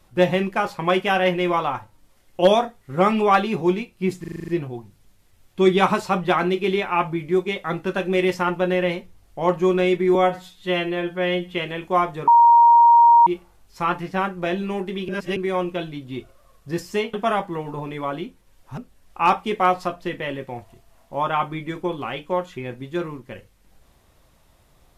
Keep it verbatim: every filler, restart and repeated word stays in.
दहन का समय क्या रहने वाला है और रंग वाली होली किस दिन होगी। तो यह सब जानने के लिए आप वीडियो के अंत तक मेरे साथ बने रहें और जो नए व्यूअर्स चैनल पे हैं चैनल को आप जरूर साथ ही साथ बेल नोटिफिकेशन भी ऑन कर लीजिए, जिससे पर अपलोड होने वाली आपके पास सबसे पहले पहुंचे। और आप वीडियो को लाइक और शेयर भी जरूर करें।